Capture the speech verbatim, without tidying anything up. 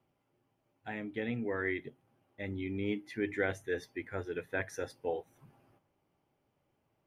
I am getting worried, and you need to address this because it affects us both.